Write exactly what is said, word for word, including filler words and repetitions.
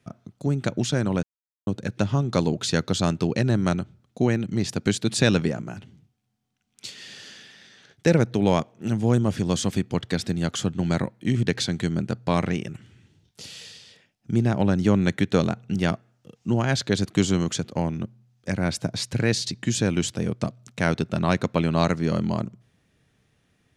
kuinka usein olet sanonut, että hankaluuksia kasaantuu enemmän kuin mistä pystyt selviämään? Tervetuloa Voimafilosofi-podcastin jakson numero yhdeksänkymmentä pariin. Minä olen Jonne Kytölä ja nuo äskeiset kysymykset on eräästä stressikyselystä, jota käytetään aika paljon arvioimaan